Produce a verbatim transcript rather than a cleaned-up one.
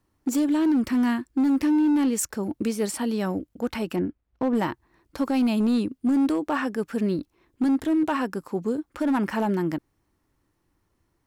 जेब्ला नोंथाङा नोंथांनि नालिसखौ बिजिरसालियाव गथायगोन, अब्ला थगायनायनि मोनद' बाहागोफोरनि मोनफ्रोम बाहागोखौबो फोरमान खालामनांगोन।